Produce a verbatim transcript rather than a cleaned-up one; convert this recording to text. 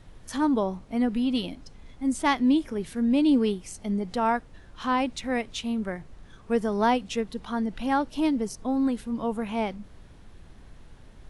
humble and obedient, and sat meekly for many weeks in the dark, high turret chamber, where the light dripped upon the pale canvas only from overhead.